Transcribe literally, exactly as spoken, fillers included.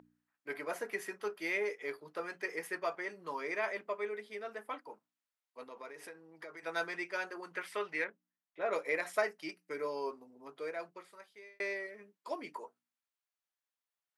Lo que pasa es que siento que eh, justamente ese papel no era el papel original de Falcon. Cuando aparece en Capitán América and the Winter Soldier, claro, era sidekick, pero en un momento era un personaje cómico.